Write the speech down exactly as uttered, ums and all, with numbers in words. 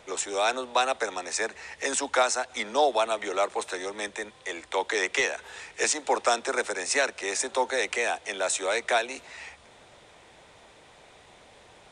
Los ciudadanos van a permanecer en su casa y no van a violar posteriormente el toque de queda. Es importante referenciar que este toque de queda en la ciudad de Cali